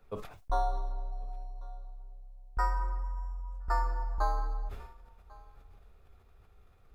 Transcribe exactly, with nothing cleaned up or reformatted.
Hop.